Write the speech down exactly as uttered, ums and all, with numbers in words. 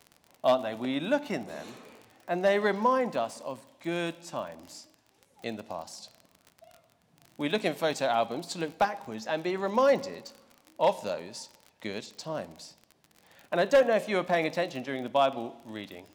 aren't they? We look in them and they remind us of good times in the past. We look in photo albums to look backwards and be reminded of those good times. And I don't know if you were paying attention during the Bible reading